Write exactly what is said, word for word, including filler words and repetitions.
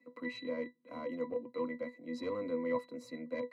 appreciate, uh, you know, what we're building back in New Zealand, and we often send back